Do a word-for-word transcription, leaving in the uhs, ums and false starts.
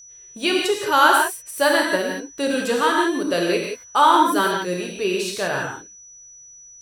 یِم چھِ خاص صنعتَن تہٕ رجحانَن مُتعلِق عام زانٛکٲری پیش کران۔